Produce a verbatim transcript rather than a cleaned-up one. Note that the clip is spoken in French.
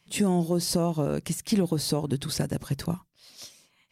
Tu en ressors, euh, qu'est-ce qu'il ressort de tout ça d'après toi ?